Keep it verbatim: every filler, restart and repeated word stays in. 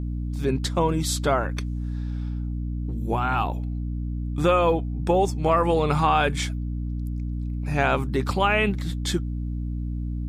than Tony Stark. Wow. Though both Marvel and Hodge have declined to